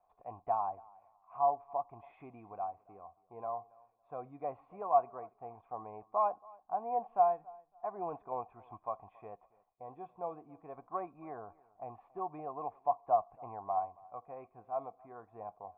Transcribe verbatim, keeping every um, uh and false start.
and die, how fucking shitty would I feel, you know? So you guys see a lot of great things from me, but on the inside, everyone's going through some fucking shit. And just know that you could have a great year and still be a little fucked up in your mind, okay? Because I'm a pure example.